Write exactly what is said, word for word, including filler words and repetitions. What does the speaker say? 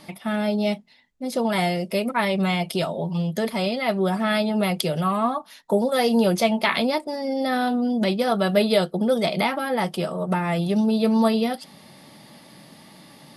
hai nha. Nói chung là cái bài mà kiểu ừm, tôi thấy là vừa hay nhưng mà kiểu nó cũng gây nhiều tranh cãi nhất um, bây giờ và bây giờ cũng được giải đáp á, là kiểu bài Yummy Yummy á.